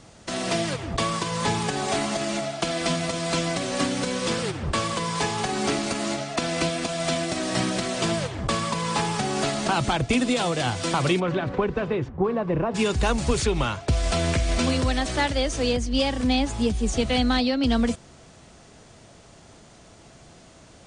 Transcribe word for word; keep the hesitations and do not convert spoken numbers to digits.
A partir de ahora, abrimos las puertas de Escuela de Radio Campus Suma. Muy buenas tardes, hoy es viernes diecisiete de mayo, mi nombre es...